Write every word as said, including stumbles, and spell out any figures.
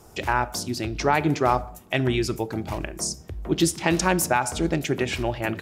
apps using drag and drop and reusable components, which is ten times faster than traditional hand